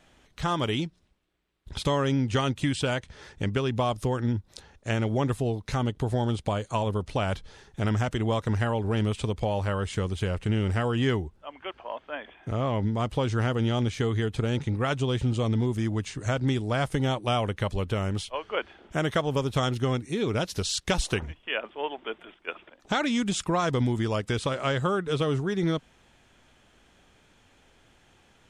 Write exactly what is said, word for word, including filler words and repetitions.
comedy starring John Cusack and Billy Bob Thornton, and a wonderful comic performance by Oliver Platt. And I'm happy to welcome Harold Ramis to the Paul Harris Show this afternoon. How are you? I'm good, Paul. Thanks. Oh, my pleasure having you on the show here today, and congratulations on the movie, which had me laughing out loud a couple of times. Oh, good. And a couple of other times going, ew, that's disgusting. Yeah, it's a little bit disgusting. How do you describe a movie like this? I, I heard, as I was reading up